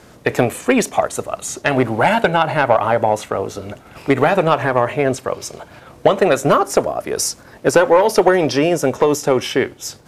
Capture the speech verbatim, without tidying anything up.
It can freeze parts of us, and we'd rather not have our eyeballs frozen. We'd rather not have our hands frozen. One thing that's not so obvious is that we're also wearing jeans and closed-toed shoes.